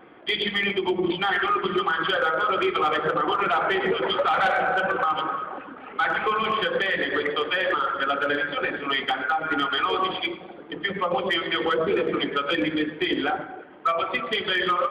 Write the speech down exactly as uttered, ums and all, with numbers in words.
dieci minuti dopo cucinare, non lo possiamo mangiare da quello dietro la vecchia, ma quello era peso tutta la ma chi conosce bene questo tema della televisione sono i cantanti neomelodici, i più famosi del mio quartiere sono i fratelli Mestella, famosissimi per il loro